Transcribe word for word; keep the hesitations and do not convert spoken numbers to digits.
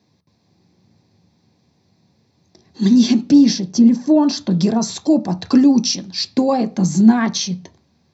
мне пишет телефон что гироскоп отключен что это значит